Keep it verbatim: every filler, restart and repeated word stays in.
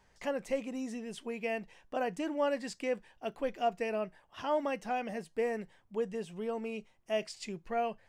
kind of take it easy this weekend, but I did want to just give a quick update on how my time has been with this Realme X two Pro.